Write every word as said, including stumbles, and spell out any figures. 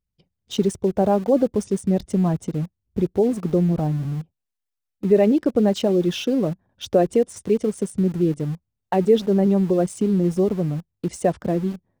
Через полтора года после смерти матери приполз к дому раненый. Вероника поначалу решила, что отец встретился с медведем. Одежда на нем была сильно изорвана и вся в крови,